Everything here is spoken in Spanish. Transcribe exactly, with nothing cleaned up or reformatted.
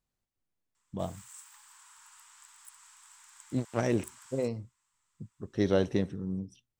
Va. Israel. Eh, porque Israel tiene primer ministro.